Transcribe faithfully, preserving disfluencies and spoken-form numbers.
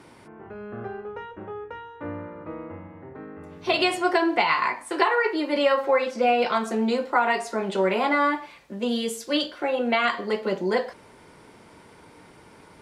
Hey guys, welcome back. So I've got a review video for you today on some new products from Jordana, the Sweet Cream Matte Liquid Lip